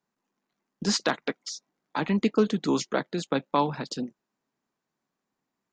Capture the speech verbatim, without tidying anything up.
This tactics identical to those practiced by Powhatan.